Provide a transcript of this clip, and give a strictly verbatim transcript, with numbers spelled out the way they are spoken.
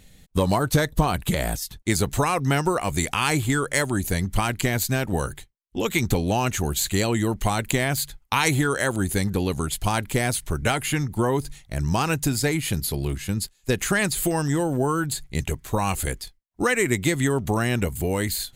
The MarTech Podcast is a proud member of the I Hear Everything Podcast Network. Looking to launch or scale your podcast? I Hear Everything delivers podcast production, growth, and monetization solutions that transform your words into profit. Ready to give your brand a voice?